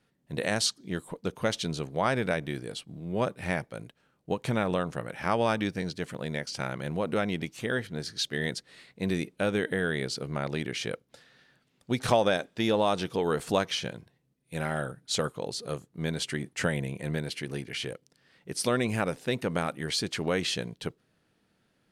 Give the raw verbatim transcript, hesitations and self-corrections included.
and to ask your, the questions of why did I do this? What happened? What can I learn from it? How will I do things differently next time? And what do I need to carry from this experience into the other areas of my leadership? We call that theological reflection in our circles of ministry training and ministry leadership. It's learning how to think about your situation, to